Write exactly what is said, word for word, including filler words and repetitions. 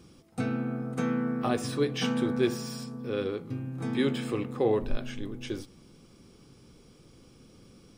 I switched to this uh, beautiful chord actually, which is